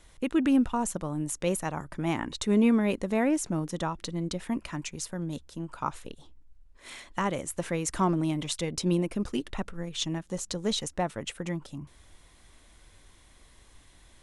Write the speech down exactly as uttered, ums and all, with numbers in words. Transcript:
It would be impossible in the space at our command to enumerate the various modes adopted in different countries for making coffee. That is the phrase commonly understood to mean the complete preparation of this delicious beverage for drinking.